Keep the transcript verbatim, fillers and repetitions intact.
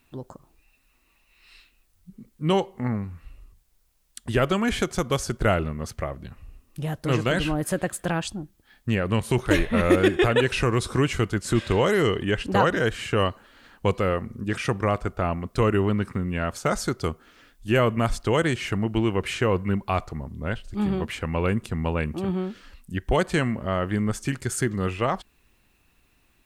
луку? Ну, я думаю, що це досить реально, насправді. Я теж ну, подумаю, це так страшно. Ні, ну, слухай, там, якщо розкручувати цю теорію, є ж теорія, да. що, от, якщо брати там теорію виникнення Всесвіту, є одна з теорій, що ми були взагалі одним атомом, знаєш, таким uh-huh. взагалі маленьким-маленьким. Uh-huh. І потім він настільки сильно зжав,